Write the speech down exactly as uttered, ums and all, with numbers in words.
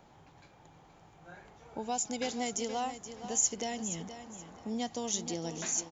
У вас наверное дела. До свидания. У меня тоже делались.